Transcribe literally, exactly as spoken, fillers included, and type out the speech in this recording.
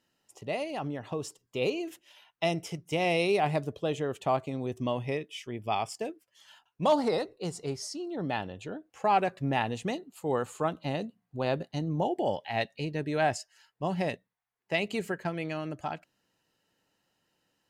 Today, I'm your host, Dave, and today I have the pleasure of talking with Mohit Srivastav. Mohit is a senior manager, product management for front-end, web, and mobile at A W S. Mohit, thank you for coming on the podcast.